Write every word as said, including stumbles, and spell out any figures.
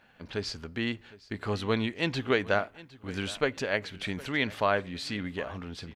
in place of the b, because when you integrate that with respect to x between three and five, you see we get one hundred seventy.